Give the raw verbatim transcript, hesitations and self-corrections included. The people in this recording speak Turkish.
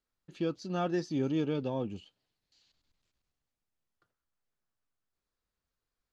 Fiyatı neredeyse yarı yarıya daha ucuz.